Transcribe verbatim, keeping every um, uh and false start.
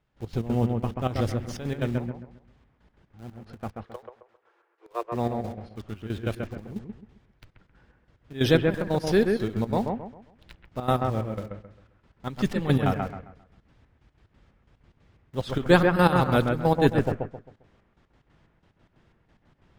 pour ce moment de partage à cette scène également. C'est important. Nous rappelant ce que Jésus a fait pour nous. Et j'aimerais commencer ce moment par euh, un petit témoignage. Lorsque Bernard m'a demandé d'être